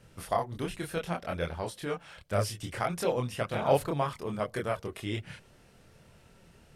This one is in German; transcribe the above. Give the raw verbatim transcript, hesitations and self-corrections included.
Befragung durchgeführt hat an der Haustür, dass ich die kannte und ich habe dann aufgemacht und habe gedacht, okay,